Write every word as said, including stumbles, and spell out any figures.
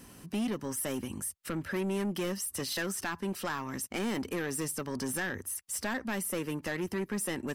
Beatable savings. From premium gifts to show-stopping flowers and irresistible desserts. Start by saving thirty-three percent with